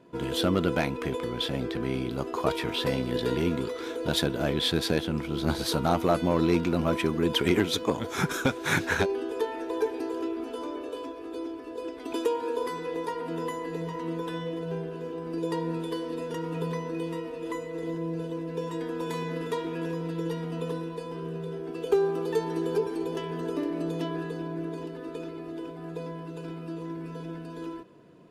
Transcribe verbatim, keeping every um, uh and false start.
Some of the bank people were saying to me, look, what you're saying is illegal. I said, I used to say to them, it's an awful lot more legal than what you agreed three years ago.